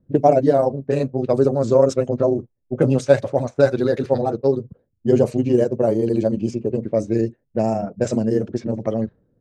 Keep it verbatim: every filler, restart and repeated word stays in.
prepararia algum tempo, talvez algumas horas, para encontrar o, o caminho certo, a forma certa de ler aquele formulário todo. E eu já fui direto para ele, ele já me disse que eu tenho que fazer da, dessa maneira, porque senão eu vou pagar um